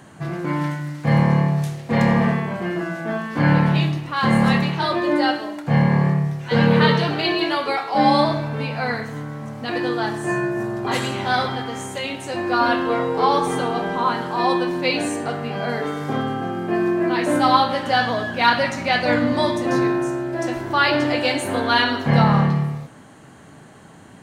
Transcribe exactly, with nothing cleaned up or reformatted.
came to pass, I beheld the devil, and he had dominion over all the earth. Nevertheless, I beheld that the saints of God were also upon all the face of the earth. And I saw the devil gather together multitudes to fight against the Lamb of God.